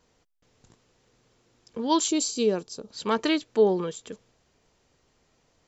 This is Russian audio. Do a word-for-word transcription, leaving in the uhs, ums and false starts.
волчье сердце смотреть полностью